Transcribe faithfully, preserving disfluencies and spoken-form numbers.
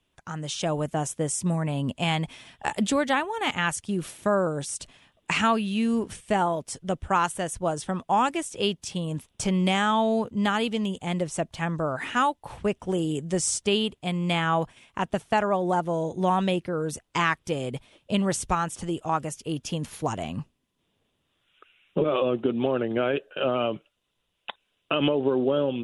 on the show with us this morning. And uh, George, I want to ask you first how you felt the process was from August eighteenth to now, not even the end of September, how quickly the state and now at the federal level lawmakers acted in response to the August eighteenth flooding. Well, uh, good morning. I, uh, I'm overwhelmed